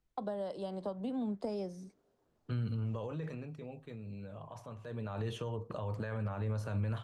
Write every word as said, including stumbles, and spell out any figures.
بر- يعني تطبيق ممتاز. امم بقول لك ان انت ممكن اصلا تلاقي من عليه شغل او تلاقي من عليه مثلا منح